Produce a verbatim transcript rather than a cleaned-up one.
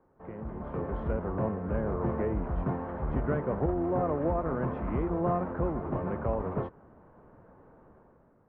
Set her on a narrow gauge. She drank a whole lot of water and she ate a lot of coal, and they called her the